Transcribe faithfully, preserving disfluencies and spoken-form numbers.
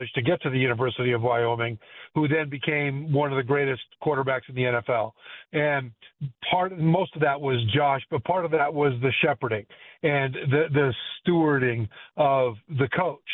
to get to the University of Wyoming, who then became one of the greatest quarterbacks in the N F L. And part, most of that was Josh, but part of that was the shepherding and the, the stewarding of the coach.